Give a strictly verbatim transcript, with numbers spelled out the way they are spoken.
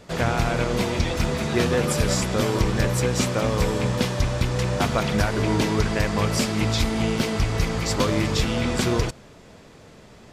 Karol jede cestou, necestou a pak na dvůr nemocniční svoji čízu